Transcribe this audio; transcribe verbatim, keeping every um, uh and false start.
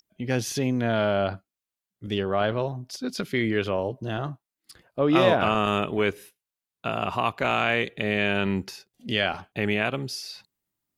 You guys seen uh, The Arrival? It's, it's a few years old now. Oh yeah, oh, uh, with uh, Hawkeye and yeah, Amy Adams.